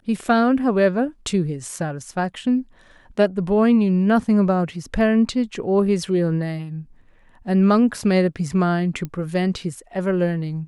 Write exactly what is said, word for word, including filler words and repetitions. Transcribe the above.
He found, however, to his satisfaction, that the boy knew nothing about his parentage or his real name, and Monks made up his mind to prevent his ever learning